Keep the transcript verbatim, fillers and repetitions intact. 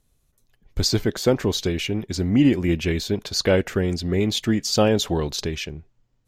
Pacific Central Station is immediately adjacent to SkyTrain's Main Street Science World station.